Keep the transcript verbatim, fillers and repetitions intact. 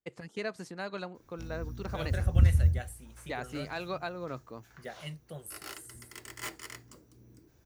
extranjera obsesionada con la, con la cultura japonesa. La cultura japonesa, ya sí. sí ya sí, no... algo, algo conozco. Ya, entonces.